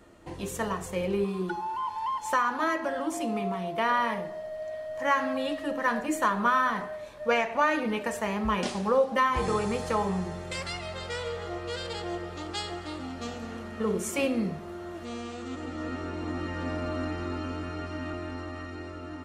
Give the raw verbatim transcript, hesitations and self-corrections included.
อิสระเสรีสามารถบรรลุสิ่งใหม่ๆได้พลังนี้คือพลังที่สามารถแหวกว่ายอยู่ในกระแสใหม่ของโลกได้โดยไม่จมหลู่ซิ่น